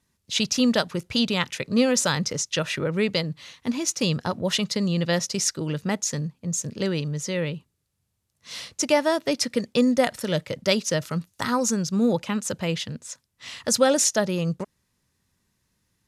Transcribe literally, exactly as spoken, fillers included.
She teamed up with paediatric neuroscientist Joshua Rubin and his team at Washington University School of Medicine in Saint Louis, Missouri. Together, they took an in-depth look at data from thousands more cancer patients, as well as studying